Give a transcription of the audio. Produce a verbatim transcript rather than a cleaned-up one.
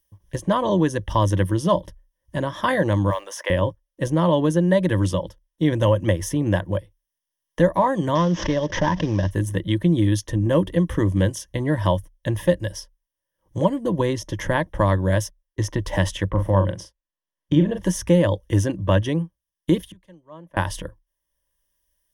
is not always a positive result, and a higher number on the scale is not always a negative result, even though it may seem that way. There are non-scale tracking methods that you can use to note improvements in your health and fitness. One of the ways to track progress is to test your performance. Even if the scale isn't budging, if you can run faster,